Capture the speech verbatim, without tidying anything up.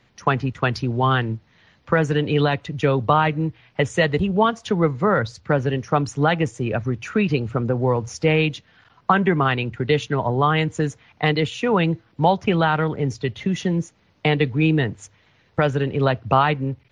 twenty twenty-one. President-elect Joe Biden has said that he wants to reverse President Trump's legacy of retreating from the world stage, undermining traditional alliances, and eschewing multilateral institutions and agreements. President-elect Biden